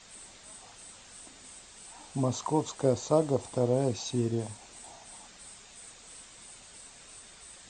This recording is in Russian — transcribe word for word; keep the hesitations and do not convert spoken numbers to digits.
московская сага вторая серия